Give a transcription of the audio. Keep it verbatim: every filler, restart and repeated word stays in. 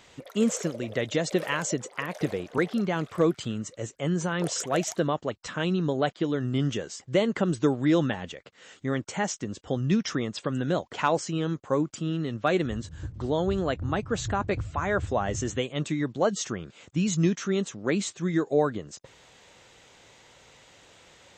Instantly, digestive acids activate, breaking down proteins as enzymes slice them up like tiny molecular ninjas. Then comes the real magic. Your intestines pull nutrients from the milk, calcium, protein, and vitamins, glowing like microscopic fireflies as they enter your bloodstream. These nutrients race through your organs,